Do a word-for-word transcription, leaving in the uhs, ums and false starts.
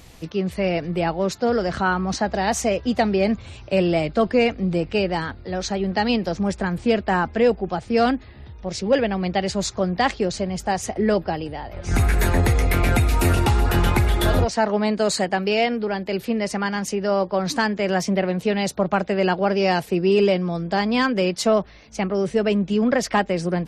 El quince de agosto lo dejábamos atrás eh, y también el eh, toque de queda. Los ayuntamientos muestran cierta preocupación por si vuelven a aumentar esos contagios en estas localidades. Otros argumentos eh, también durante el fin de semana han sido constantes las intervenciones por parte de la Guardia Civil en montaña. De hecho, se han producido veintiún rescates durante